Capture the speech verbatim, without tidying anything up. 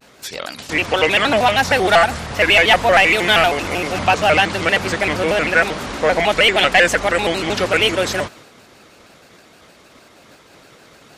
Y por lo menos nos van a asegurar, sería ya por ahí una, un, un paso adelante, un beneficio que nosotros tendremos. Porque como te digo, en la calle se corre mucho peligro. Y si no